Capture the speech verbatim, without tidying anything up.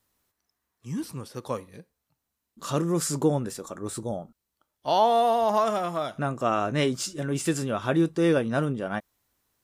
ニュースの世界でカルロス・ゴーンですよ、カルロス・ゴーン。ああ、はいはいはい。なんかね、一、あの一説にはハリウッド映画になるんじゃない